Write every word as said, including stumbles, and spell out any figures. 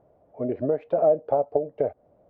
Und ich möchte ein paar Punkte